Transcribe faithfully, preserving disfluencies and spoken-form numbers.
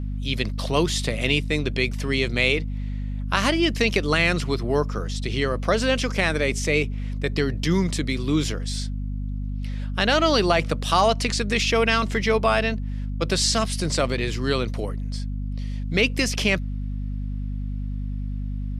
even close to anything the big three have made. How do you think it lands with workers to hear a presidential candidate say that they're doomed to be losers? I not only like the politics of this showdown for Joe Biden, but the substance of it is real important. Make this campaign